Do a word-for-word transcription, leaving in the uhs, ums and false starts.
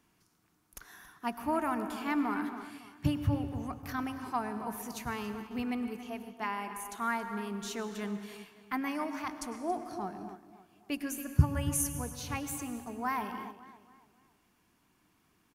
I caught on camera people coming home off the train, women with heavy bags, tired men, children, and they all had to walk home because the police were chasing away